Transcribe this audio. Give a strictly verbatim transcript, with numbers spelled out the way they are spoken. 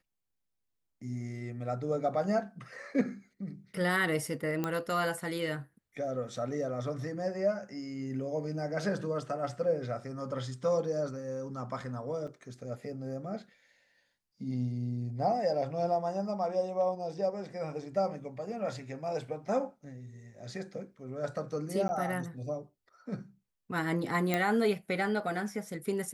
y me la tuve que apañar. Claro, y se te demoró toda la salida. Claro, salí a las once y media y luego vine a casa, estuve hasta las tres haciendo otras historias de una página web que estoy haciendo y demás. Y nada, y a las nueve de la mañana me había llevado unas llaves que necesitaba mi compañero, así que me ha despertado y así estoy. Pues voy a estar todo el día Sin parar. destrozado. Va, añ- añorando y esperando con ansias el fin de